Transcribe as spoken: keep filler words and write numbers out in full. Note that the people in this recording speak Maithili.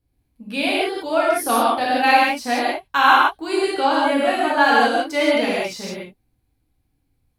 गेन्द कोर्टसँ टकराइत छै आ कूदि कऽ लेबयवला लग चलि जाइत छै।